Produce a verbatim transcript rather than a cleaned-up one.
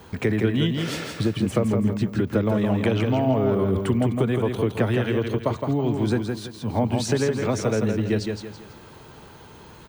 Calédonie. Vous êtes une femme aux multiples talents et engagements. Euh, tout le monde connaît votre carrière et votre parcours. Vous êtes rendue célèbre grâce à la navigation.